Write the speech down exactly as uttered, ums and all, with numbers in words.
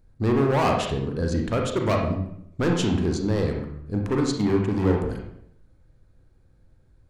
Mabel watched him as he touched a button, mentioned his name, and put his ear to the opening.